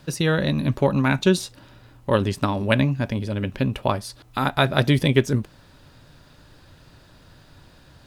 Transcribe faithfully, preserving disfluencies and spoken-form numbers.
this year in important matches, or at least not winning. I think he's only been pinned twice. I, I, I do think it's imp-